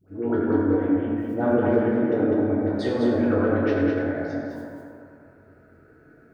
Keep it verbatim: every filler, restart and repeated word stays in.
La documentazione del